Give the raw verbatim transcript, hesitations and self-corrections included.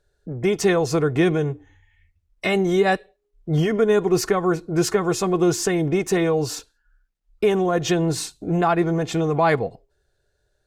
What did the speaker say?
details that are given, and yet you've been able to discover discover some of those same details in legends not even mentioned in the Bible.